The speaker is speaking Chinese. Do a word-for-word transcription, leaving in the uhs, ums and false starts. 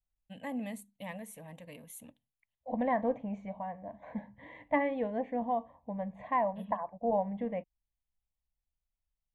嗯，那你们两个喜欢这个游戏吗？我们俩都挺喜欢的，但是有的时候我们菜我们嗯哼。打不过，我们就得